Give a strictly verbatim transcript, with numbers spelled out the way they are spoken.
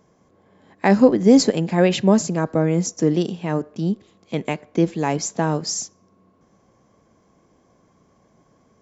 I hope this will encourage more Singaporeans to lead healthy and active lifestyles